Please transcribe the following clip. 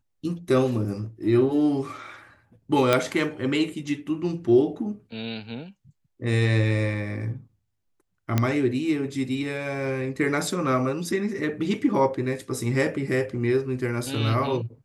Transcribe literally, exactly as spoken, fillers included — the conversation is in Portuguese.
Então, mano, eu. Bom, eu acho que é, é meio que de tudo um pouco. Uhum. É, A maioria, eu diria, internacional, mas não sei, nem- é hip hop, né? Tipo assim, rap, rap mesmo, internacional. Uhum.